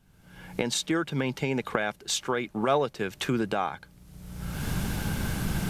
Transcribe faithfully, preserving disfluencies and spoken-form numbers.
and steer to maintain the craft straight relative to the dock.